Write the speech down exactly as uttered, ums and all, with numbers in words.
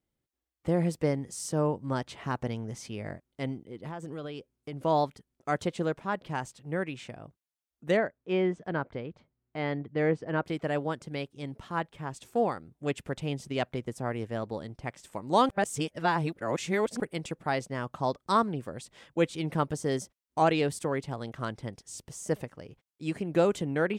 There has been so much happening this year, and it hasn't really involved our titular podcast, Nerdy Show. There is an update, and there's an update that I want to make in podcast form, which pertains to the update that's already available in text form. Long enterprise now called Omniverse, which encompasses audio storytelling content specifically. You can go to nerdy